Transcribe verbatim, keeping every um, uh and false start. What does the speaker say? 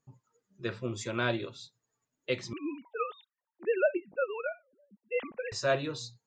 de funcionarios, exministros de la dictadura, de empresarios